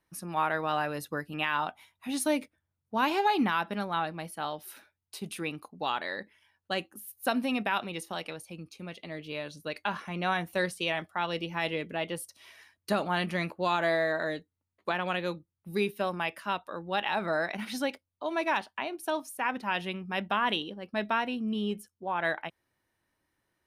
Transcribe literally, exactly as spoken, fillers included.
some water while I was working out. I was just like, why have I not been allowing myself to drink water? Like something about me just felt like I was taking too much energy. I was just like, oh, I know I'm thirsty and I'm probably dehydrated, but I just don't want to drink water, or I don't want to go refill my cup or whatever. And I was just like, oh my gosh, I am self-sabotaging my body. Like my body needs water. I